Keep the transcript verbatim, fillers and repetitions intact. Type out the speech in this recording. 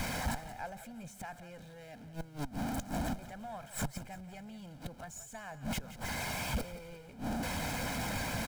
eh, alla fine sta per mh, metamorfosi, cambiamento, passaggio. Eh,